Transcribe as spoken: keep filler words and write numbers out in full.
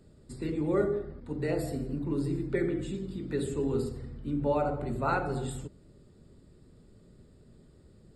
exterior pudesse, inclusive, permitir que pessoas, embora privadas de sua